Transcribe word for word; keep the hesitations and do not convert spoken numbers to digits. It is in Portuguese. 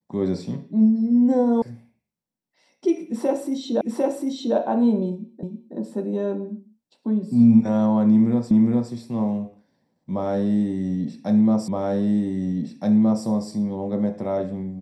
Coisa assim? Não. Que que você assiste você assiste anime? Eh, seria tipo isso. Não, anime eu não assi anime eu não assisto não. Mas anima mais animação, assim, longa-metragem